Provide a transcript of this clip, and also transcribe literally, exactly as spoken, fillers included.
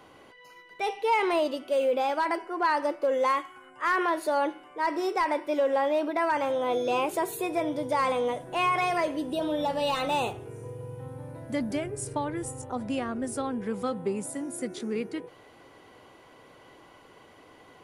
തെക്കേ അമേരിക്കയുടെ വടക്കുഭാഗത്തുള്ള ആമസോൺ നദീതടത്തിലുള്ള നിബിഡ വനങ്ങളിലെ സസ്യജന്തുജാലങ്ങൾ ഏറെ വൈവിധ്യമുള്ളവയാണ്. The dense forests of the Amazon River basin situated